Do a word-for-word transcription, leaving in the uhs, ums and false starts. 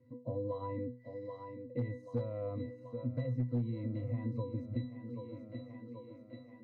online online is um, basically in the hands of this big